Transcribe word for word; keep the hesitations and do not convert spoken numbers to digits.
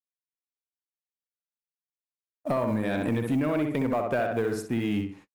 Oh man, and if you know anything about that, there's the